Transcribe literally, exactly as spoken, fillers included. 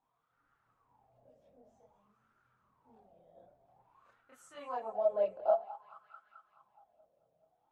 It's sitting like with one leg up.